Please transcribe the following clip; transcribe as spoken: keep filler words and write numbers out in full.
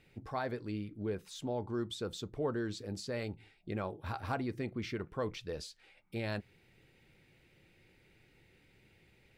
privately with small groups of supporters and saying, you know, how do you think we should approach this? And